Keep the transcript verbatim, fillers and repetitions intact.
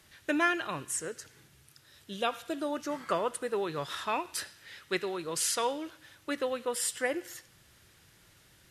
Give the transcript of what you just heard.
The man answered, "Love the Lord your God with all your heart, with all your soul, with all your strength,